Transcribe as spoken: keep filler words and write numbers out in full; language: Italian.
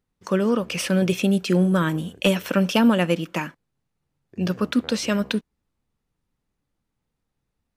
coloro che sono definiti umani, e affrontiamo la verità. Dopotutto siamo tutti